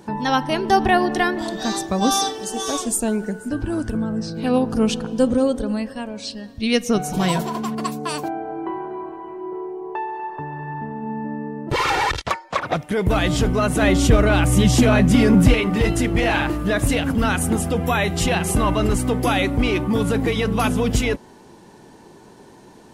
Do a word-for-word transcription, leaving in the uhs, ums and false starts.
Навакем, доброе утро. Как спалось? Просыпайся, Санька. Доброе утро, малыш. Hello, крошка. Доброе утро, мои хорошие. Привет, соц моё. Открывай же глаза еще раз, еще один день для тебя. Для всех нас наступает час, снова наступает миг, музыка едва звучит.